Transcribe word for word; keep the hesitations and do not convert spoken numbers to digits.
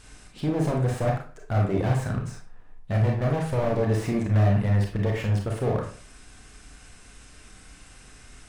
He was of the sect of the Essens, and had never failed or deceived men in his predictions before.